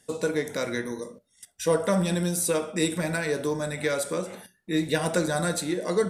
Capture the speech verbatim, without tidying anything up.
सत्तर का एक टारगेट होगा। शॉर्ट टर्म यानी मीन्स एक महीना या दो महीने के आसपास यहाँ तक जाना चाहिए। अगर